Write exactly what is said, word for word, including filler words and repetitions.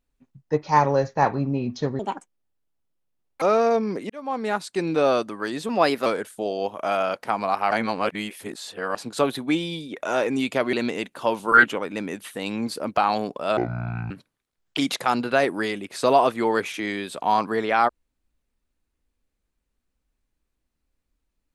the catalyst that we need to rebuild. Um, you don't mind me asking the the reason why you voted for uh Kamala Harris? I don't know if it's harassing, because obviously we uh in the U K we limited coverage or like limited things about um each candidate really, because a lot of your issues aren't really our